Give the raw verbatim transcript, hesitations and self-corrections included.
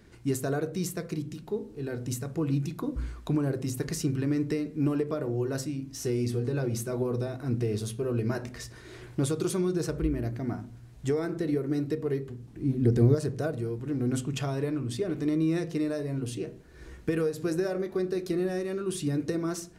Y está el artista crítico, el artista político, como el artista que simplemente no le paró bolas y se hizo el de la vista gorda ante esas problemáticas. Nosotros somos de esa primera camada. Yo anteriormente, por ahí, y lo tengo que aceptar, yo por ejemplo no escuchaba a Adriana Lucía, no tenía ni idea de quién era Adriana Lucía. Pero después de darme cuenta de quién era Adriana Lucía en temas